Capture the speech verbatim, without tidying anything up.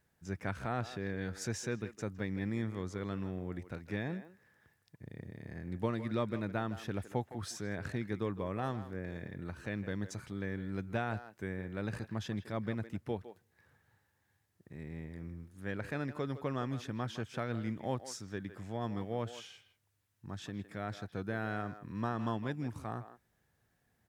זה ככה שעושה סדר קצת בעניינים ועוזר לנו להתארגן. אני בוא נגיד לא הבן אדם של הפוקוס הכי גדול בעולם, ולכן באמת צריך לדעת, ללכת מה שנקרא בין הטיפות. ולכן אני קודם כל מאמין שמה שאפשר לנעוץ ולקבוע מראש, מה שנקרא, שאתה יודע מה, מה עומד מולך,